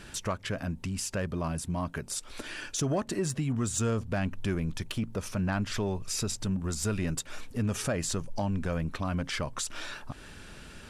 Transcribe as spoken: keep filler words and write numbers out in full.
structure and destabilize markets. So what is the Reserve Bank doing to keep the financial system resilient in the face of ongoing climate shocks?